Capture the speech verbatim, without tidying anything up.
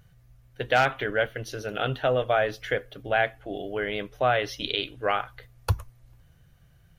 The Doctor references an untelevised trip to Blackpool where he implies he ate rock.